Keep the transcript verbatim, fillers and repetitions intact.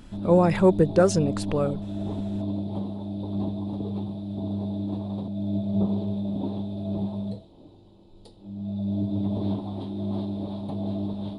Oh, I hope it doesn't explode.